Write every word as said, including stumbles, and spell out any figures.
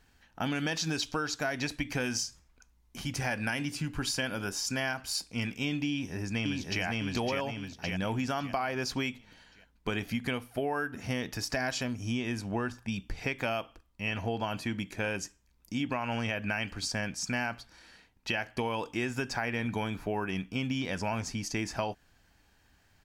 I'm going to mention this first guy just because he had ninety-two percent of the snaps in Indy. His name is Jack Doyle. I know he's on bye this week, but if you can afford him, to stash him, he is worth the pickup and hold on to, because Ebron only had nine percent snaps. Jack Doyle is the tight end going forward in Indy as long as he stays healthy.